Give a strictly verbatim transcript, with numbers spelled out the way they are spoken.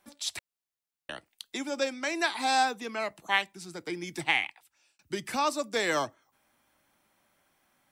even though they may not have the amount of practices that they need to have because of their